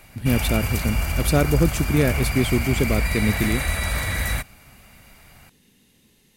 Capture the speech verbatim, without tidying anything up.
मैं अबसार हसन। अबसार बहुत शुक्रिया एस बी एस उर्दू से बात करने के लिए।